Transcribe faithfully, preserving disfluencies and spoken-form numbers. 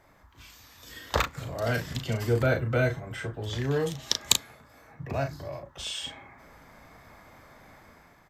All right, can we go back to back on triple zero? Black box.